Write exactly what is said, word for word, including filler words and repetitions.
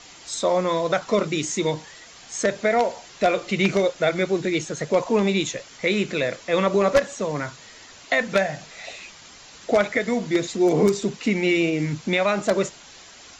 Sono d'accordissimo. Se però, te lo, ti dico dal mio punto di vista, se qualcuno mi dice che Hitler è una buona persona, e beh, qualche dubbio su, su chi mi, mi avanza questo